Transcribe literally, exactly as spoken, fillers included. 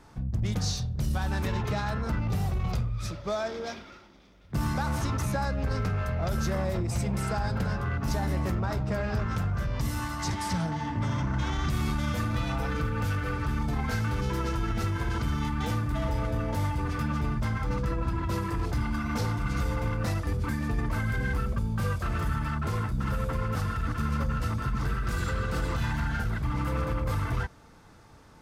Beach, Pan-American, football, Bart Simpson, O J Simpson, Janet and Michael Jackson.